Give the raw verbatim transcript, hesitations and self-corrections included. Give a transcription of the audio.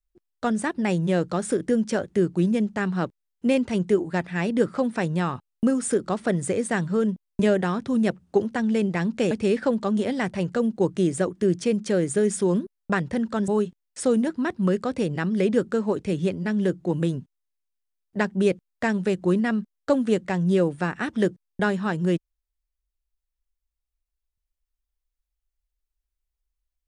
Con giáp này nhờ có sự tương trợ từ quý nhân tam hợp, nên thành tựu gặt hái được không phải nhỏ, mưu sự có phần dễ dàng hơn, nhờ đó thu nhập cũng tăng lên đáng kể. Thế không có nghĩa là thành công của Kỷ Dậu từ trên trời rơi xuống, bản thân con vôi, sôi nước mắt mới có thể nắm lấy được cơ hội thể hiện năng lực của mình. Đặc biệt, càng về cuối năm, công việc càng nhiều và áp lực, đòi hỏi người